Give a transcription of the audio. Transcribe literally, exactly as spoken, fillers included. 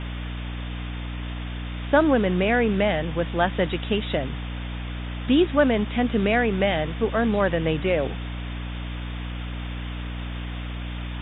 Some women marry men with less education. These women tend to marry men who earn more than they do.